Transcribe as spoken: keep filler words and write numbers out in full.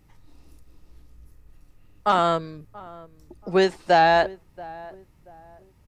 Um, with that,